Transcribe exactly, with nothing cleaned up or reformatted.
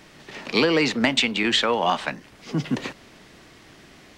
Lily's mentioned you so often.